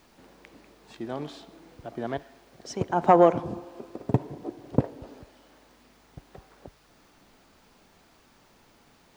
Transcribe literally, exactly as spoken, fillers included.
Així doncs, ràpidament. Sí, a favor.